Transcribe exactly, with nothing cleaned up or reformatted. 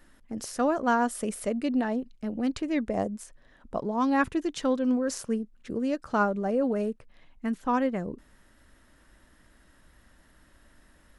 And so at last they said good night and went to their beds, but long after the children were asleep, Julia Cloud lay awake and thought it out.